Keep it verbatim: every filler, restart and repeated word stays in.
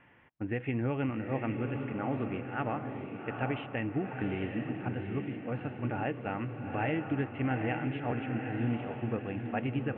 Und sehr vielen Hörerinnen und Hörern wird es genauso gehen. Aber jetzt habe ich dein Buch gelesen und fand es wirklich äußerst unterhaltsam, weil du das Thema sehr anschaulich und persönlich auch rüberbringst, weil dir dieser